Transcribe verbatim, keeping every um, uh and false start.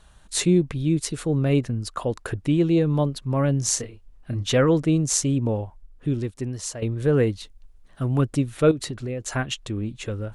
two beautiful maidens called Cordelia Montmorency and Geraldine Seymour, who lived in the same village and were devotedly attached to each other.